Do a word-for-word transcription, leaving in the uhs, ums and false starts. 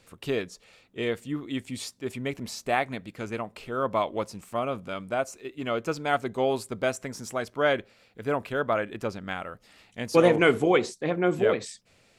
for kids. If you if you if you make them stagnant because they don't care about what's in front of them, that's, you know, it doesn't matter if the goal is the best thing since sliced bread. If they don't care about it, it doesn't matter. And so, well, they have no voice. They have no voice.